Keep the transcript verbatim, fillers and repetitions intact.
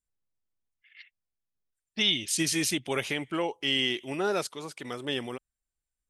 Sí, sí, sí, sí. Por ejemplo, eh, una de las cosas que más me llamó la